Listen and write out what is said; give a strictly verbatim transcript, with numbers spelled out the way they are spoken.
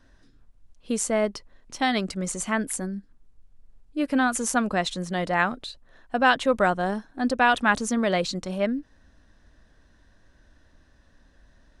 he said, turning to Missus Hanson. "You can answer some questions, no doubt, about your brother and about matters in relation to him."